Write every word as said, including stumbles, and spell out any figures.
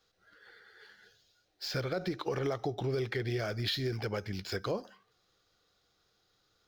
Zergatik horrelako krudelkeria disidente bat hiltzeko?